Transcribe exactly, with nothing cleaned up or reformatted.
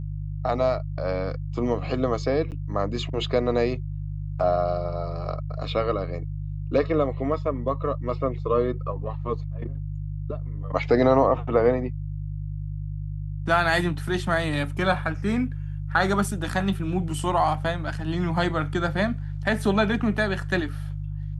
انا آه طول ما بحل مسائل ما عنديش مشكله ان انا ايه، آه اشغل اغاني. لكن لما اكون مثلا بقرا مثلا سلايد او بحفظ حاجه، لا محتاج ان انا اوقف الاغاني دي. لا انا عادي متفرقش معايا في كلا الحالتين. حاجه بس تدخلني في المود بسرعه، فاهم، اخليني هايبر كده، فاهم، تحس والله الريتم بتاعي بيختلف.